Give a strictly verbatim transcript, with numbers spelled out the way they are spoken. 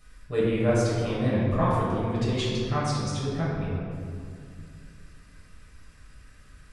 Lady Augusta came in and proffered the invitation to Constance to accompany them.